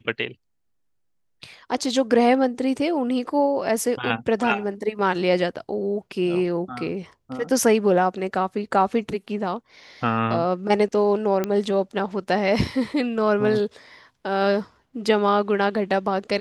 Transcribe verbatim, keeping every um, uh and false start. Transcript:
पटेल। अच्छा, जो गृह मंत्री थे उन्हीं को ऐसे हाँ उप प्रधानमंत्री मान लिया जाता। ओके हाँ ओके। फिर हाँ तो सही बोला आपने, काफी काफी ट्रिकी था। हाँ अ, मैंने तो नॉर्मल जो अपना होता है हाँ। नॉर्मल, जमा गुणा घटा भाग